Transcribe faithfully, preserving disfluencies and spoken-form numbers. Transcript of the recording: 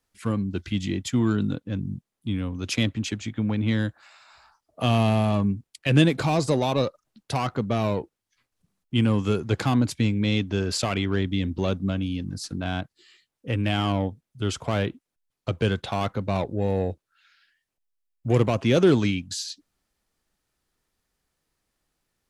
from the P G A Tour and the, and, you know, the championships you can win here. Um, and then it caused a lot of talk about, you know, the, the comments being made, the Saudi Arabian blood money and this and that. And now there's quite a bit of talk about, well, what about the other leagues?